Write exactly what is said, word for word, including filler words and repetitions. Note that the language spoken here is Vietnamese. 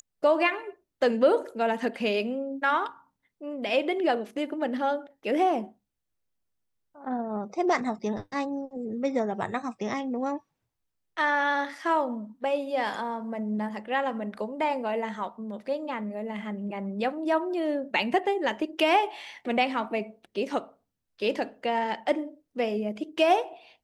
cố gắng từng bước gọi là thực hiện nó để đến gần mục tiêu của mình hơn, kiểu thế. Ờ, thế bạn học tiếng Anh, bây giờ là bạn đang học tiếng Anh đúng không? À, không, bây giờ ờ, mình à, thật ra là mình cũng đang gọi là học một cái ngành gọi là hành ngành giống giống như bạn thích ấy, là thiết kế. Mình đang học về kỹ thuật, kỹ thuật à, in về thiết kế.